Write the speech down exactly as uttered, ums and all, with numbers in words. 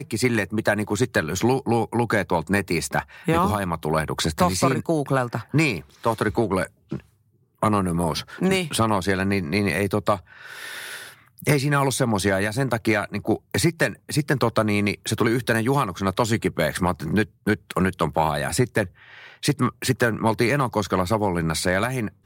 kaikki sille, että mitä niin kuin sitten jos lu, lu, lukee tuolta netistä niin kuin haimatulehduksesta. Tohtori niin Googlelta. Niin, tohtori Google Anonymous niin. sanoo siellä, niin, niin ei tota... Ei siinä ollut semmoisia ja sen takia niin kuin, ja sitten, sitten tota niin, niin se tuli yhtenä juhannuksena tosi kipeäksi. Mä ajattelin, että nyt, nyt, on, nyt on paha ja sitten, sitten, sitten me oltiin Enonkoskella Savonlinnassa ja lähin